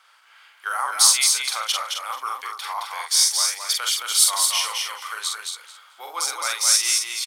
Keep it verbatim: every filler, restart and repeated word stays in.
Your album seems to touch on a number of big topics, like especially the song Show Me a Prison. What was it like seeing these